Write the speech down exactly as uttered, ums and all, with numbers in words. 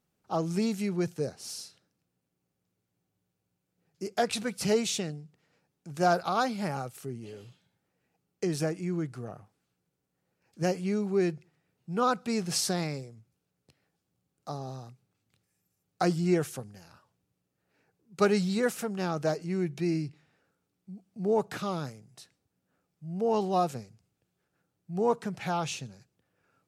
I'll leave you with this. The expectation that I have for you is that you would grow, that you would not be the same uh, a year from now, but a year from now that you would be more kind, more loving, more compassionate,